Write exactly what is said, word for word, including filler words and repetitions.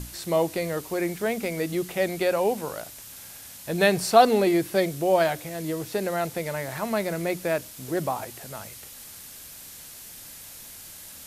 smoking or quitting drinking, that you can get over it. And then suddenly you think, boy, I can't, you're sitting around thinking, how am I going to make that ribeye tonight?